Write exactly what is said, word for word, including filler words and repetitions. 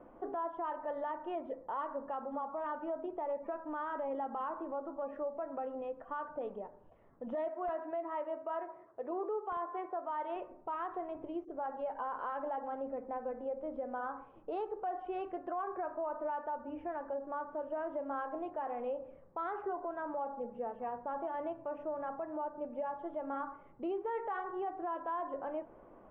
ચાર કલાકે જ આગ કાબુમાં પણ આવી હતી, ત્યારે ટ્રકમાં રહેલા બાર થી વધુ પશુઓ પણ બળીને ખાખ થઈ ગયા। જયપુર અજમેર હાઈવે પર રૂડુ પાસે સવારે પાંચ અને ત્રીસ વાગ્યે આ આગ લાગવાની ઘટના ઘટી હતી, જેમાં એક પછી એક ત્રણ ટ્રકો અથડાતા ભીષણ અકસ્માત સર્જાયો, જેમાં આગને કારણે પાંચ લોકોના મોત નીપજ્યા છે। આ સાથે અનેક પશુઓના પણ મોત નીપજ્યા છે, જેમાં ડીઝલ ટાંકી અથડાતા જ અને